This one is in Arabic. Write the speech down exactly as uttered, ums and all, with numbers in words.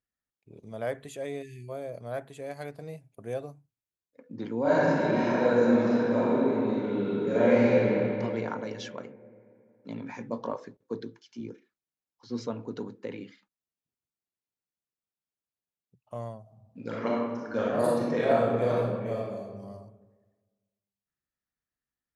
ما لعبتش اي هواية، ما لعبتش اي حاجة تانية في الرياضة؟ دلوقتي الحاجة زي ما بتحب أوي القراية هي اللي طاغية عليا شوية. يعني بحب أقرأ في كتب كتير، خصوصا كتب التاريخ. اه. جربت جربت اه، تقرأ؟ جامد جامد الرياضة. آه.